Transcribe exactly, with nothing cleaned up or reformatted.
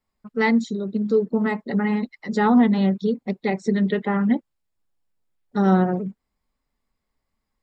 Plan ছিল, কিন্তু কোনো একটা মানে যাওয়া হয় নাই আর কি, একটা অ্যাক্সিডেন্টের কারণে। আহ